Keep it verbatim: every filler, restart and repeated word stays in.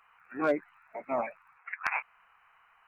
Good night. Bye-bye.